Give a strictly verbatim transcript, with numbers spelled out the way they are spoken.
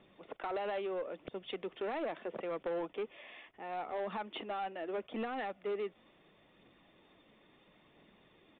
سکالر یو څوک چې ډاکټرای اخیستې وه په هغو کې او همچنان وکیلان ډېرې